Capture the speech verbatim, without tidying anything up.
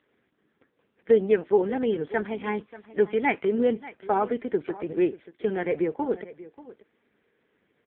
Về nhiệm vụ năm hai nghìn không trăm hai mươi hai, đồng chí Lại Thế Nguyên, Phó Bí thư Thường trực Tỉnh ủy, trưởng đoàn đại biểu Quốc hội